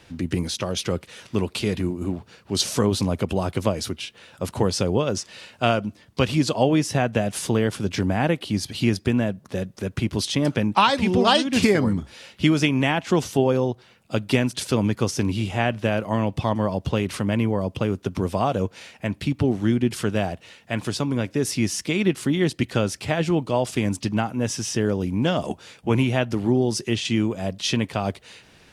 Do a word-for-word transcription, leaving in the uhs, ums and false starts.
be being a starstruck little kid who who was frozen like a block of ice, which of course I was. Um, but he's always had that flair for the dramatic. He's he has been that that that people's champ, and I people like him. him. He was a natural foil against Phil Mickelson. He had that Arnold Palmer, I'll play it from anywhere, I'll play with the bravado, and people rooted for that. And for something like this, he has skated for years because casual golf fans did not necessarily know when he had the rules issue at Shinnecock